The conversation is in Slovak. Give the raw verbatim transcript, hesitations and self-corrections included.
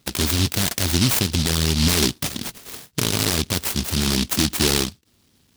pozemka a zvyšok bol molitán. No ale aj tak som sa na ňom cítil